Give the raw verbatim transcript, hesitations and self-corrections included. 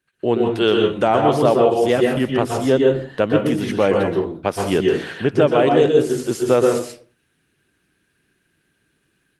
Und äh, da muss aber auch sehr viel passieren, damit diese Spaltung passiert. Mittlerweile ist, ist das